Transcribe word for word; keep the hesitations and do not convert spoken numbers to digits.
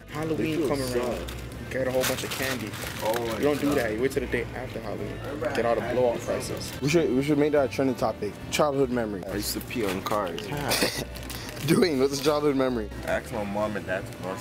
Halloween come around, get a whole bunch of candy. Oh, you don't do that. You wait till the day after Halloween. Get all the blowout prices. We should we should make that a trending topic. Childhood memory. I used to pee on cars. Dwayne, what's a childhood memory? I asked my mom and dad to